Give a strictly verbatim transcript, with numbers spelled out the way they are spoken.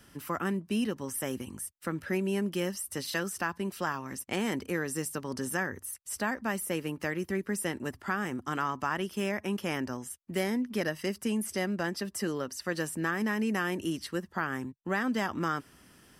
for unbeatable savings. From premium gifts to show-stopping flowers and irresistible desserts, start by saving thirty-three percent with Prime on all body care and candles. Then get a fifteen-stem bunch of tulips for just nine ninety-nine each with Prime. Round out mom